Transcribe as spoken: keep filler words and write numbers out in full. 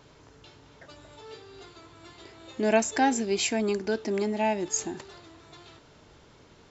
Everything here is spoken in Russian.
ну рассказывай еще анекдоты мне нравится